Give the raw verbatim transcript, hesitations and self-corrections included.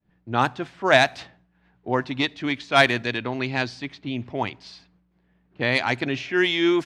not to fret or to get too excited that it only has sixteen points. Okay, I can assure you